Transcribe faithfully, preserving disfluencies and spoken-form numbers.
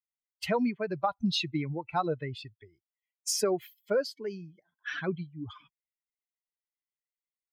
tell me where the buttons should be and what color they should be. So firstly, how do you